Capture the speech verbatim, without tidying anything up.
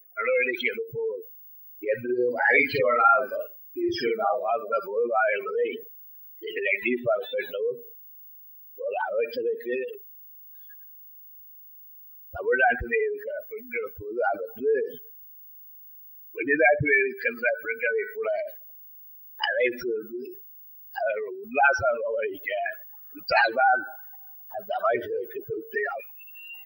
நடவடிக்கை எடுப்போம் என்று அறிக்கையோடால் தீர்ச்சியோடாக போதுவா என்பதை நீங்கள் எண்ணி பார்க்க வேண்டும். ஒரு அமைச்சருக்கு தமிழ்நாட்டிலே இருக்கிற பெண்கள் பொதுவாக என்று வெளிநாட்டில் இருக்கின்ற பெண்களை கூட அழைத்து வந்து அவர்கள் உல்லாசம் வகிக்க விட்டால்தான் அந்த அமைச்சருக்கு திருப்தியாகும்.